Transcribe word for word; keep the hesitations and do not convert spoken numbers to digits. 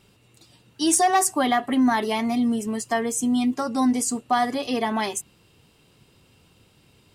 Hizo la escuela primaria en el mismo establecimiento donde su padre era maestro.